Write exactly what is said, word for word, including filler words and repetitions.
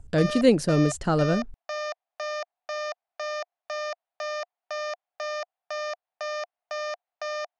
Don't you think so, Miss Tulliver?